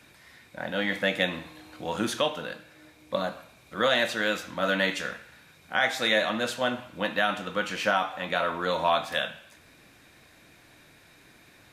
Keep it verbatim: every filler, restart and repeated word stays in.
Now, I know you're thinking, well, who sculpted it? But the real answer is Mother Nature. I actually, on this one, went down to the butcher shop and got a real hog's head.